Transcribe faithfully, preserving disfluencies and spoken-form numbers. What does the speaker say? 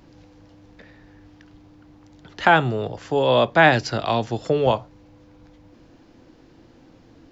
探母 for a bet of whom